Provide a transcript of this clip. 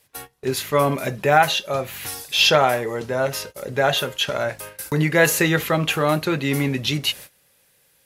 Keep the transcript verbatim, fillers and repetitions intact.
is from A Dash of Shy, or a dash, a dash of Chai. When you guys say you're from Toronto, do you mean the G T